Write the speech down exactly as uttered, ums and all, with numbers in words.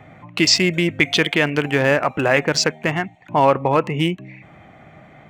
किसी भी पिक्चर के अंदर जो है अप्लाई कर सकते हैं और बहुत ही